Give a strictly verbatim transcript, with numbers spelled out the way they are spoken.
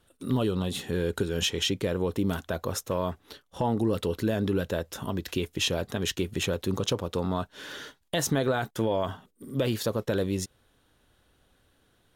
Nagyon nagy közönség siker volt, imádták azt a hangulatot, lendületet, amit képviseltem, és képviseltünk a csapatommal. Ezt meglátva behívtak a televízió.